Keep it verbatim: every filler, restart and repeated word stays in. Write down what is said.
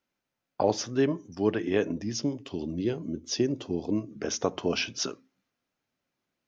Außerdem wurde er in diesem Turnier mit zehn Toren bester Torschütze.